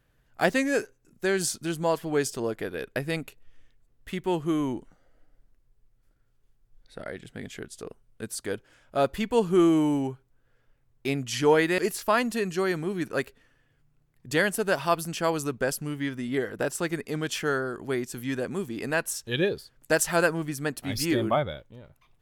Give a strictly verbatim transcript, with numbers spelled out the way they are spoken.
I think that there's there's multiple ways to look at it. I think people who sorry, just making sure it's still it's good. Uh, people who enjoyed it. It's fine to enjoy a movie. Like Darren said that Hobbs and Shaw was the best movie of the year. That's like an immature way to view that movie, and that's it is. That's how that movie's meant to be I viewed. I stand by that. Yeah.